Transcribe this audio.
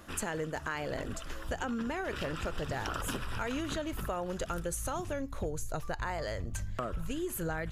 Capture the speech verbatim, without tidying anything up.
in the island. The American crocodiles are usually found on the southern coast of the island. These large